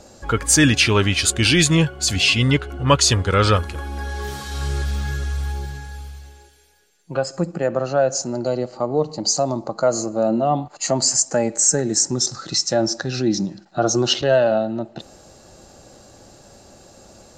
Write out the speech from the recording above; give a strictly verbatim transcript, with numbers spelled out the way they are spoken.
как цели человеческой жизни священник Максим Горожанкин. Господь преображается на горе Фавор, тем самым показывая нам, в чем состоит цель и смысл христианской жизни. Размышляя над